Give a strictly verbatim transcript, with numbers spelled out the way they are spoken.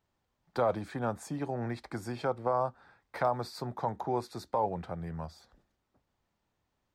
Da die Finanzierung nicht gesichert war, kam es zum Konkurs des Bauunternehmers.